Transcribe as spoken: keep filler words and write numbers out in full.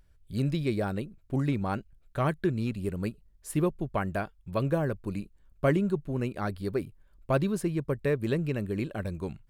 இந்திய யானை, புள்ளி மான், காட்டு நீர் எருமை, சிவப்பு பாண்டா, வங்காளப் புலி, பளிங்குப் பூனை ஆகியவை பதிவு செய்யப்பட்ட விலங்கினங்களில் அடங்கும்.